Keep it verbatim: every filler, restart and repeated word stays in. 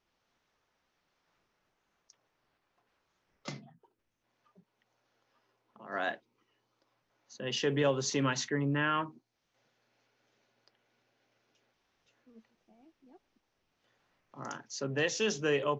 All right. So I should be able to see my screen now. Okay. Yep. All right. So this is the open